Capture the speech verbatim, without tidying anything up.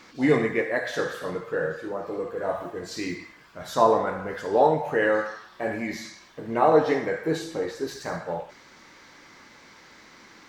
We only get excerpts from the prayer. If you want to look it up, you can see uh, Solomon makes a long prayer, and he's acknowledging that this place, this temple,